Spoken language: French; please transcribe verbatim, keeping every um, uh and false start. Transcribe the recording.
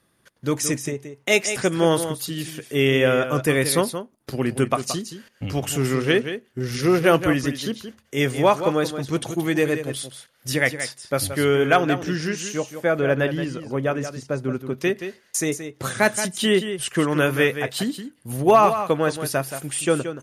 Donc c'était extrêmement instructif et euh, intéressant pour les deux parties, pour se jauger, jauger un peu les équipes et voir comment est-ce qu'on peut trouver des réponses directes. Parce que là, on n'est plus juste sur faire de l'analyse, regarder ce qui se passe de l'autre côté, c'est pratiquer ce que l'on avait acquis, voir comment est-ce que ça fonctionne